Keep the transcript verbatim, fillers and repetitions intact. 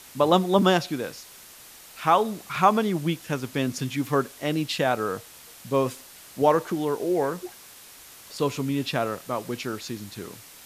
But let, let me ask you this. How how many weeks has it been since you've heard any chatter, both water cooler or social media chatter, about Witcher Season two?